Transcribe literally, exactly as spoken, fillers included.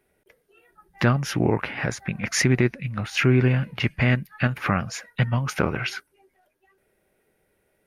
Dunn's work has been exhibited in Australia, Japan and France, amongst others.